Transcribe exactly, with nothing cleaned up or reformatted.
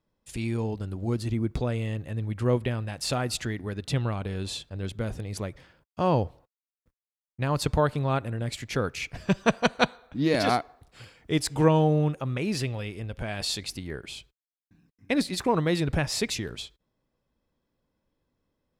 field and the woods that he would play in. And then we drove down that side street where the Timrod is, and there's Bethany's like, oh, now it's a parking lot and an extra church. Yeah. It's, just, I, it's grown amazingly in the past sixty years. And it's, it's grown amazing in the past six years.